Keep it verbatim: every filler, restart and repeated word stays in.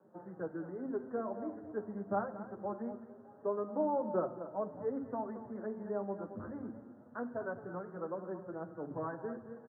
À demi, le chœur mixte philippin qui se produit dans le monde entier s'enrichit régulièrement de prix internationaux, you get a lot of international prizes.